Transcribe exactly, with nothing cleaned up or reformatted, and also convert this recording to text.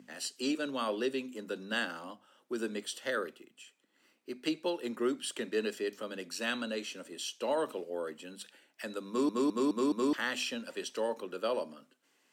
as even while living in the now with a mixed heritage. If people in groups can benefit from an examination of historical origins and the move, move, move, move, passion of historical development,